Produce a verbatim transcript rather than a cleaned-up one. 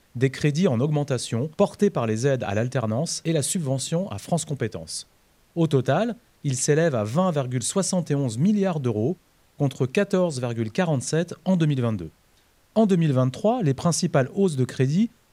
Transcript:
Des crédits en augmentation portés par les aides à l'alternance et la subvention à France Compétences. Au total, ils s'élèvent à vingt virgule soixante et onze milliards d'euros contre quatorze virgule quarante-sept en deux mille vingt-deux. En deux mille vingt-trois, les principales hausses de crédits